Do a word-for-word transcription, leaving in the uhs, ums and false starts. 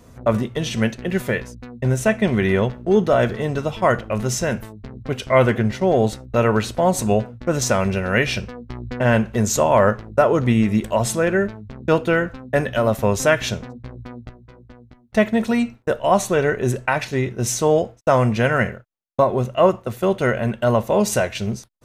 of the instrument interface. In the second video, we'll dive into the heart of the synth, which are the controls that are responsible for the sound generation. And in S A R, that would be the oscillator, filter, and L F O sections. Technically, the oscillator is actually the sole sound generator, but without the filter and L F O sections,